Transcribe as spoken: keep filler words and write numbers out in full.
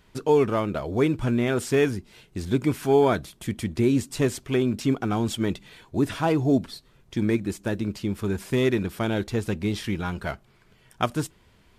All-rounder Wayne Parnell says he's looking forward to today's test playing team announcement with high hopes to make the starting team for the third and the final test against Sri Lanka. After